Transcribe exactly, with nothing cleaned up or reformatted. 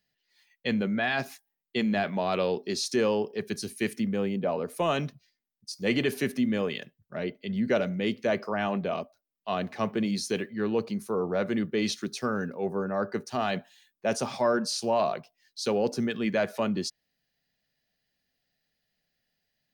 And the math in that model is still, if it's a fifty million dollars fund, it's negative fifty million, right? And you got to make that ground up on companies that you're looking for a revenue-based return over an arc of time. That's a hard slog. So ultimately that fund is